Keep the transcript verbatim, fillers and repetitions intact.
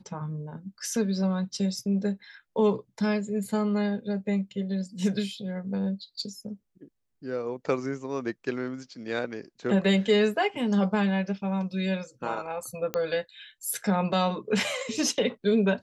tahminen. Kısa bir zaman içerisinde o tarz insanlara denk geliriz diye düşünüyorum ben açıkçası. Ya o tarz insana denk gelmemiz için yani Ya çok denk geliriz derken haberlerde falan duyarız ha, manasında böyle skandal şeklinde.